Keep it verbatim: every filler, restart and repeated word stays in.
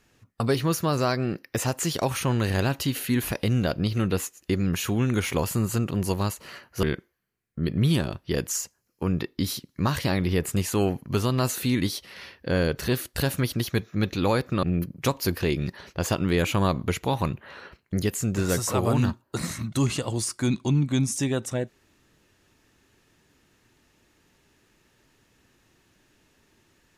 Aber ich muss mal sagen, es hat sich auch schon relativ viel verändert. Nicht nur, dass eben Schulen geschlossen sind und sowas, sondern mit mir jetzt. Und ich mache ja eigentlich jetzt nicht so besonders viel. Ich äh, treff, treff mich nicht mit, mit Leuten, um einen Job zu kriegen. Das hatten wir ja schon mal besprochen. Und jetzt in dieser das ist Corona... aber ein durchaus gün- ungünstiger Zeit.